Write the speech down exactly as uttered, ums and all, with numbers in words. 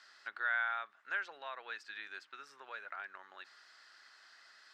A grab. And there's a lot of ways to do this, but this is the way that I normally